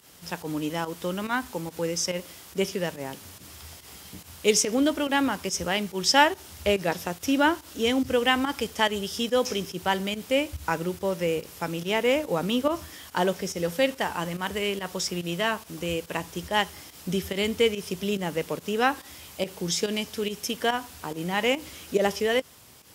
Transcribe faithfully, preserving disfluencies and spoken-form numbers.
nuestra comunidad autónoma, como puede ser de Ciudad Real. El segundo programa que se va a impulsar es Garza Activa y es un programa que está dirigido principalmente a grupos de familiares o amigos a los que se le oferta, además de la posibilidad de practicar diferentes disciplinas deportivas, excursiones turísticas a Linares y a la ciudad de